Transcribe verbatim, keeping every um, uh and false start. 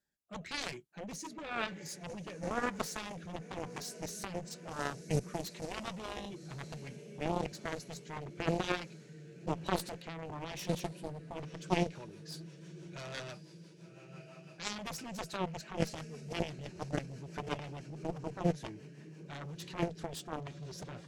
Okay, and this is where this, we get more of the same kind of thing, this, this sense of increased community, and I think we, we all experienced this during the pandemic, or positive caring relationships or between colleagues. Uh, and this leads us to this concept that many of you probably were familiar with, what we'll go to, uh, which came through strongly from the South